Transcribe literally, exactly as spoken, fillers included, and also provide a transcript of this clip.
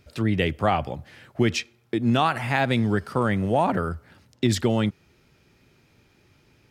three-day problem, which not having recurring water is going